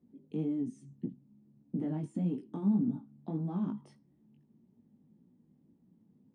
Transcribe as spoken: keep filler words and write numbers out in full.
is that I say um a lot.